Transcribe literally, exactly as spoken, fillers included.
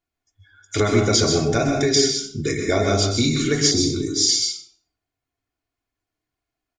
Ramitas abundantes, delgadas y flexibles.